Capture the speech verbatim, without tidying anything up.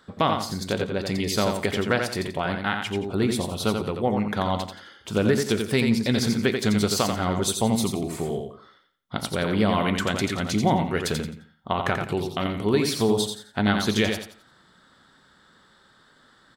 but instead of letting yourself get arrested by an actual police officer with a warrant card to the list of things innocent victims are somehow responsible for. That's where we are in twenty twenty-one Britain. Our capital's own police force, and now suggest